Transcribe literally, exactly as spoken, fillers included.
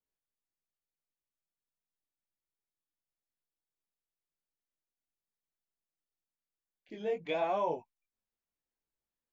Que legal!